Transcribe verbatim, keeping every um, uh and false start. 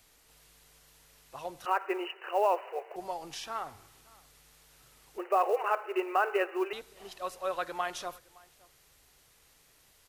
Warum tragt ihr nicht Trauer vor, Kummer und Scham? Und warum habt ihr den Mann, der so lebt, nicht aus eurer Gemeinschaft